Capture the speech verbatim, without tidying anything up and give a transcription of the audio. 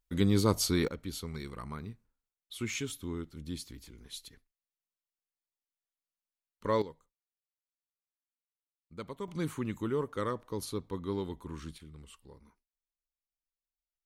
Организации, описанные в романе, существуют в действительности. Пролог. Допотопный фуникулер карабкался по головокружительному склону.